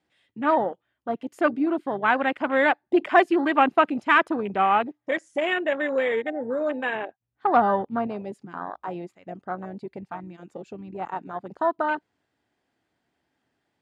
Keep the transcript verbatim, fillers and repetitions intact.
No. Like, it's so beautiful. Why would I cover it up? Because you live on fucking Tatooine, dog. There's sand everywhere. You're gonna ruin that. Hello, my name is Mel. I use they, them pronouns. You can find me on social media at Melvin Culpa.